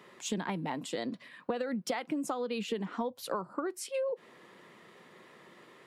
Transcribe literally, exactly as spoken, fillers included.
I mentioned. Whether debt consolidation helps or hurts you,